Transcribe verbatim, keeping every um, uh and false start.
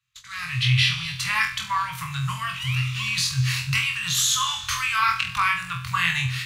Strategy. Should we attack tomorrow from the north or the east? And David is so preoccupied in the planning,